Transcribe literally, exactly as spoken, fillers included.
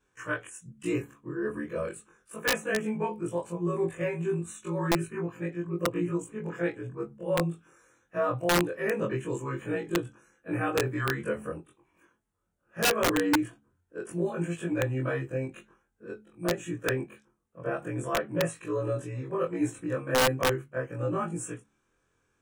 tracks death wherever he goes. It's a fascinating book. There's lots of little tangent stories, people connected with the Beatles, people connected with Bond, how Bond and the Beatles were connected, and how they're very different. Have a read. It's more interesting than you may think. It makes you think about things like masculinity, what it means to be a man, both back in the nineteen sixties.